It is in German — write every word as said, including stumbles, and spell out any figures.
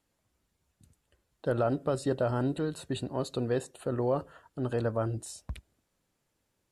Der landbasierte Handel zwischen Ost und West verlor an Relevanz.